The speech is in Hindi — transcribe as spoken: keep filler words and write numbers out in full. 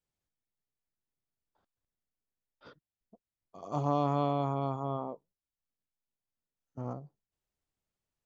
हाँ हाँ हाँ हाँ हाँ।